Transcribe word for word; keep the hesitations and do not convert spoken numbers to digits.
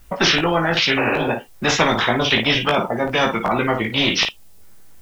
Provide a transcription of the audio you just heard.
اللي هو ناشئ وكده، لسه ما دخلناش الجيش بقى، الحاجات دي هتتعلمها في الجيش.